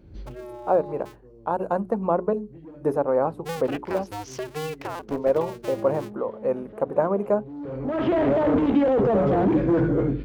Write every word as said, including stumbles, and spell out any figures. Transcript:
A ver, mira, ar- antes Marvel desarrollaba sus películas primero, eh, por ejemplo, el Capitán América.